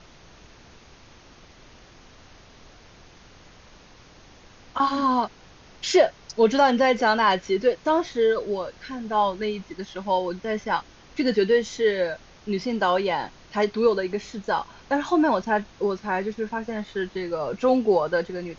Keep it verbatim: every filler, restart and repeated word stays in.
啊，是，我知道你在讲哪集。对，当时我看到那一集的时候，我就在想，这个绝对是女性导演她独有的一个视角。但是后面我才我才就是发现是这个中国的这个女